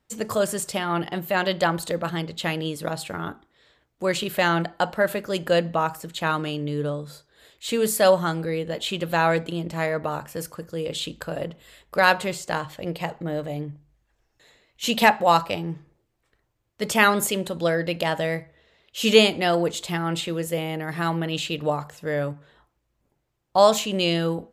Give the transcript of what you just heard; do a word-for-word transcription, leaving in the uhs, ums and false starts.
to the closest town and found a dumpster behind a Chinese restaurant, where she found a perfectly good box of chow mein noodles. She was so hungry that she devoured the entire box as quickly as she could, grabbed her stuff, and kept moving. She kept walking. The towns seemed to blur together. She didn't know which town she was in or how many she'd walked through. All she knew